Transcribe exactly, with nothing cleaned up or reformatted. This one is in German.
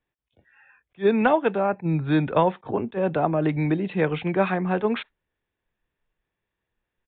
Genauere Daten sind aufgrund der damaligen militärischen Geheimhaltung